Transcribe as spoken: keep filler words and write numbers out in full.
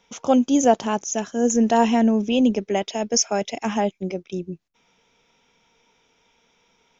Aufgrund dieser Tatsache sind daher nur wenige Blätter bis heute erhalten geblieben.